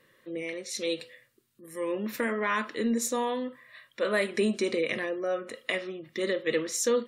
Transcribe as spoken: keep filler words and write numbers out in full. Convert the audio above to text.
managed to make room for rap in the song, but like they did it and I loved every bit of it. It was so